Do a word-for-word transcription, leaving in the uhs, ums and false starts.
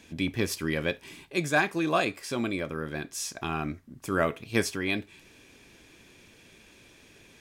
deep history of it, exactly like so many other events um, throughout history. And